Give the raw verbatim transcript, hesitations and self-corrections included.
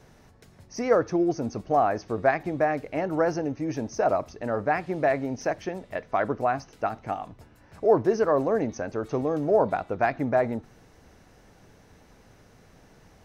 See our tools and supplies for vacuum bag and resin infusion setups in our vacuum bagging section at fiberglast dot com. Or visit our Learning Center to learn more about the vacuum bagging